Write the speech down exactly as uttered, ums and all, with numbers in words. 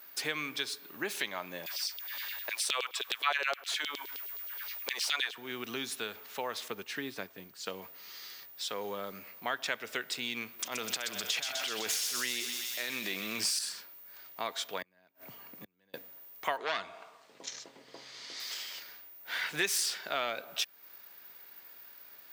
him just riffing on this. And so to divide it up too many Sundays, we would lose the forest for the trees, I think. So so um, Mark chapter thirteen, under the title of a chapter with three endings. I'll explain that in a minute. Part one. This uh,